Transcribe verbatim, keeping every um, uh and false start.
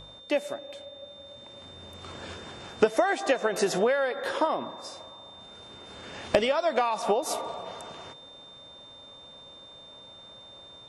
different. The first difference is where it comes. In the other Gospels,